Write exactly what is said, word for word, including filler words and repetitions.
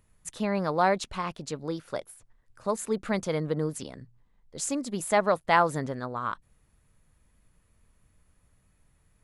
carrying a large package of leaflets, closely printed in Venusian. There seemed to be several thousand in the lot.